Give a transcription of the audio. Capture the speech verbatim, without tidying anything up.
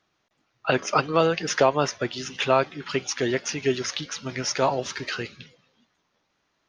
Als Anwalt ist damals bei diesen Klagen übrigens der jetzige Justizminister aufgetreten.